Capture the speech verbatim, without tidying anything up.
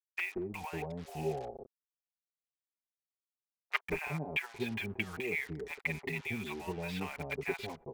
Big blank wall. The path turns into dirt here and continues along the side of the castle.